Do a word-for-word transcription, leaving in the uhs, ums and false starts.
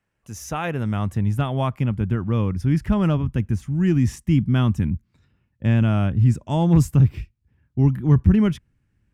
the side of the mountain. He's not walking up the dirt road. So he's coming up like this really steep mountain. And uh, he's almost like, we're we're pretty much